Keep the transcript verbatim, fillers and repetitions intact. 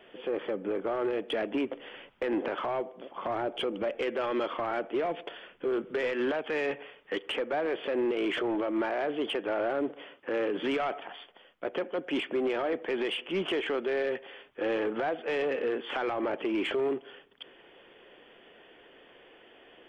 سه خبرگان جدید انتخاب خواهد شد و ادامه خواهد یافت. به علت کبر سن ایشون و مرضی که دارند زیاد هست و طبق پیشبینی های پزشکی که شده وضع سلامت ایشون